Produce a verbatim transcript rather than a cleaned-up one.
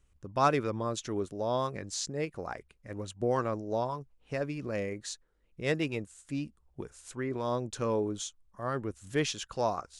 The body of the monster was long and snake-like and was borne on long, heavy legs, ending in feet with three long toes, armed with vicious claws.